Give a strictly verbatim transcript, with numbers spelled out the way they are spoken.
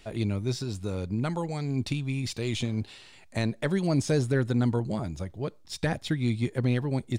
Uh, you know, this is the number one T V station, and everyone says they're the number ones. Like, what stats are you? I mean, everyone. It's